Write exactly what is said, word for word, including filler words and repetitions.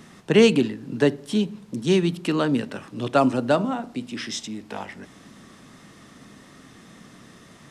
Прегель дойти девять километров, но там же дома пяти-шестиэтажные.